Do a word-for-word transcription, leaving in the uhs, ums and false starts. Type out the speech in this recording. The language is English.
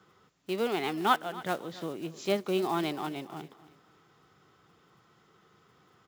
Even when I'm not on drug also, it's just going on and on and on.